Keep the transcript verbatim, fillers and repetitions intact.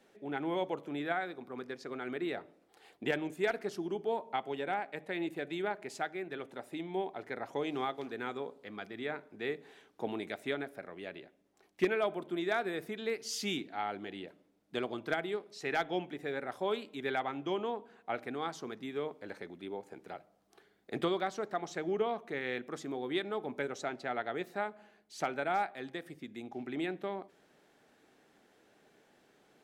una nueva oportunidad de comprometerse con Almería, de anunciar que su grupo apoyará estas iniciativas que saquen del ostracismo al que Rajoy nos ha condenado en materia de comunicaciones ferroviarias. Tiene la oportunidad de decirle sí a Almería. De lo contrario, será cómplice de Rajoy y del abandono al que nos ha sometido el Ejecutivo Central. En todo caso, estamos seguros que el próximo Gobierno, con Pedro Sánchez a la cabeza, saldará el déficit de incumplimiento